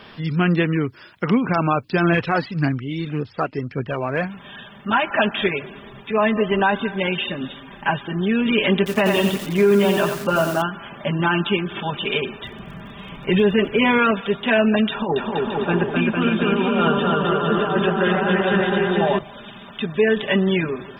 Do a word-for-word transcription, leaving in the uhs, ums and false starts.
ဒီမှန်ချက်မျိုးအခုအခါမှာပြန်လည်ထားရှိနိုင်ပြီလို့စတင်ပြောကြပါတယ် My country joined the United Nations as the newly independent Union of Burma in nineteen forty-eight. It was an era of determined hope when the people of the world to build anew